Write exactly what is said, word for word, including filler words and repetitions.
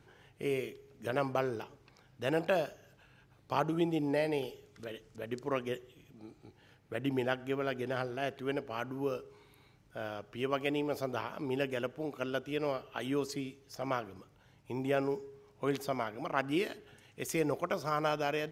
ඒ ගණන් බලලා දැනට පාඩු විඳින්නේ නැහනේ වැඩිපුර වැඩි මිලක් ගෙවලා ගෙනහල්ලා ඇති වෙන පාඩුව පියව ගැනීම සඳහා මිල ගැලපුම් කරලා තියෙනවා I O C සමාගම ඉන්දියානු ඔයිල් සමාගම රජය එසේ නොකොට සහනාධාරය